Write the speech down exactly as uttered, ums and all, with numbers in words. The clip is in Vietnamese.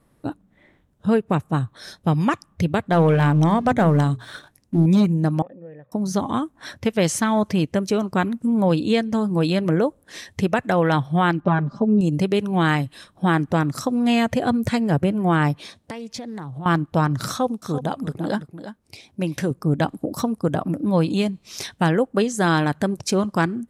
hơi quạp vào. Và mắt thì bắt đầu là nó bắt đầu là nhìn là mọi người là không rõ. Thế về sau thì tâm trí con quán ngồi yên thôi, ngồi yên một lúc thì bắt đầu là hoàn toàn không nhìn thấy bên ngoài, hoàn toàn không nghe thấy âm thanh ở bên ngoài, tay chân là hoàn toàn không cử không động được nữa. được nữa. Mình thử cử động cũng không cử động nữa, ngồi yên. Và lúc bấy giờ là tâm trí con quán